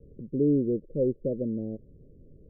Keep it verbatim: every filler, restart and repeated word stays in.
Blue with K seven now.